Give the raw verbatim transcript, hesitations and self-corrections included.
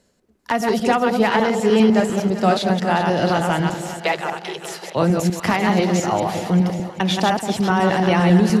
Also ich glaube, wir alle sehen, dass es mit Deutschland gerade rasant bergab geht und keiner hält es auf. Und anstatt sich mal an der Lösung